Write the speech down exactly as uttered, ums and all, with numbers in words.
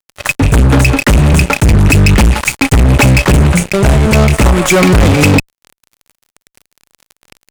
From Jamaica.